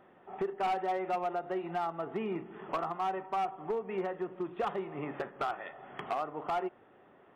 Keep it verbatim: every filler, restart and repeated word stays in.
फिर कहा जाएगा वलदैना मजीद, और हमारे पास वो भी है जो तू चाह ही नहीं सकता है। और बुखारी